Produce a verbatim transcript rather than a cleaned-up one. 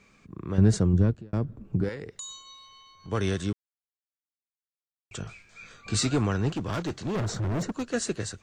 मैंने समझा कि आप गए। बड़ी अजीब, किसी के मरने की बात इतनी आसानी से कोई कैसे कह सकता?